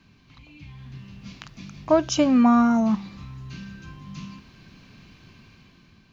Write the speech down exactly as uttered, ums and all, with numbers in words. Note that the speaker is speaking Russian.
очень мало